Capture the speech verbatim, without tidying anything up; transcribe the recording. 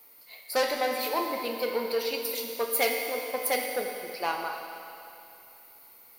sollte man sich unbedingt den Unterschied zwischen Prozenten und Prozentpunkten klarmachen.